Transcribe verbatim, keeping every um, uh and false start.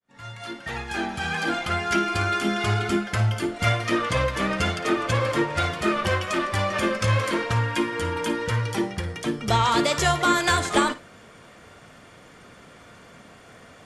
Bade ciobana